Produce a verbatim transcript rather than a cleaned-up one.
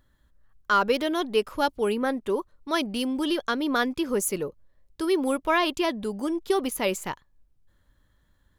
আৱেদনত দেখুওৱা পৰিমাণটো মই দিম বুলি আমি মান্তি হৈছিলোঁ। তুমি মোৰ পৰা এতিয়া দুগুণ কিয় বিচাৰিছা?